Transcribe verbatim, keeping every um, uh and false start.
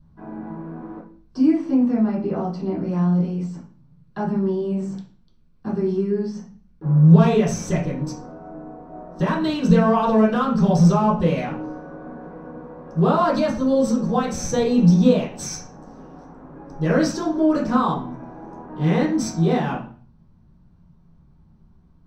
Do you think there might be alternate realities? Other me's? Other you's? Wait a second. That means there are other Anunkoses out there. Well, I guess the world isn't quite saved yet. There is still more to come. And, yeah,